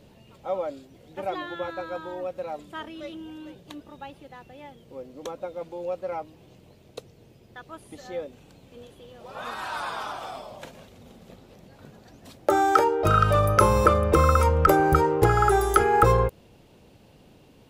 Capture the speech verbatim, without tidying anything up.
Awan, drum, gumatang ka buong nga drum. Sariling improvise yun dato yan. Awan, gumatang ka buong nga drum. Tapos, pisyon. Uh, pinisyon. Wow!